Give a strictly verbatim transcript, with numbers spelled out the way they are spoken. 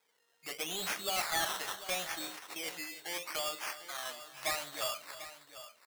The peninsula has extensive cattle, orchards, and vineyards.